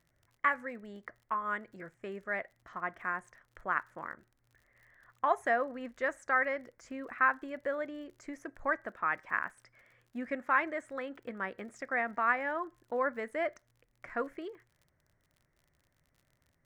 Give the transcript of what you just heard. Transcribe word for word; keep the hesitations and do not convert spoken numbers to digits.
every week on your favorite podcast platform. Also, we've just started to have the ability to support the podcast. You can find this link in my Instagram bio or visit Ko-fi